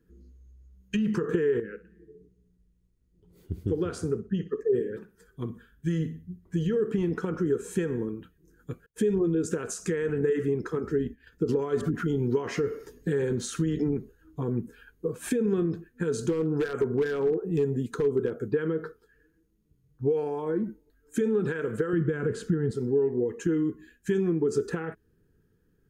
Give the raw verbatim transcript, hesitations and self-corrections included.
Be prepared. The lesson of be prepared. Um, the, the European country of Finland. Uh, Finland is that Scandinavian country that lies between Russia and Sweden. Um, uh, Finland has done rather well in the COVID epidemic. Why? Finland had a very bad experience in World War Two. Finland was attacked